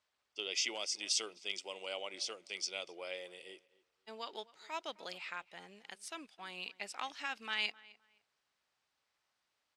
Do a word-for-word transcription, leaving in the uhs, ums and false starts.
So like she wants to do certain things one way, I want to do certain things another way, and it, it And what will probably happen at some point is I'll have my